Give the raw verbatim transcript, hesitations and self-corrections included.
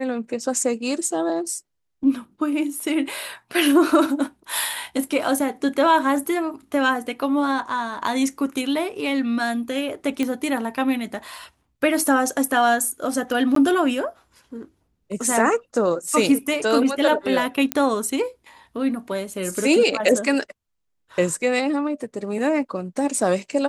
lo empiezo a seguir, ¿sabes? No puede ser, pero es que, o sea, tú te bajaste, te bajaste como a, a- a discutirle y el man te, te quiso tirar la camioneta, pero estabas, estabas, o sea, todo el mundo lo vio, o sea, Exacto, sí, cogiste, todo el cogiste mundo lo la vio. placa y todo, ¿sí? Uy, no puede ser, pero ¿qué Sí, es pasó? que, no- es que déjame y te termino de contar, ¿sabes qué?